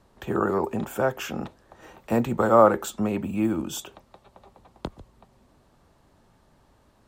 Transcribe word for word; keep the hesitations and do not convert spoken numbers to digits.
bacterial infection, antibiotics may be used.